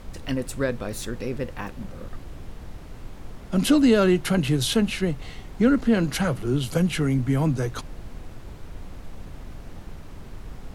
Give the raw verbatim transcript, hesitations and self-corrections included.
and it's read by Sir David Attenborough. Until the early twentieth century, European travellers venturing beyond their